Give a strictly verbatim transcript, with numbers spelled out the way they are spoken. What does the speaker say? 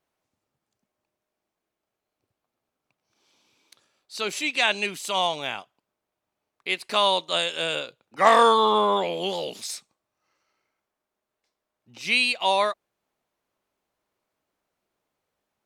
So she got a new song out. It's called uh, uh, Girls. G R